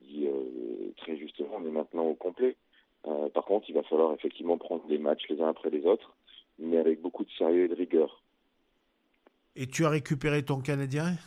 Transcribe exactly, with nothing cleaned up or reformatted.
dit euh, très justement, on est maintenant au complet. Euh, par contre, il va falloir effectivement prendre des matchs les uns après les autres, mais avec beaucoup de sérieux et de rigueur. Et tu as récupéré ton Canadien ?